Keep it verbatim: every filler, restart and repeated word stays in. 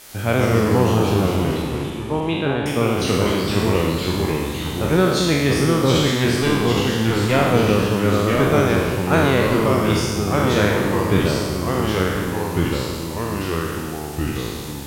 Pominę to trzeba na ten odcinek jest ja będę odpowiadał na pytanie, a nie Andrzej pyta.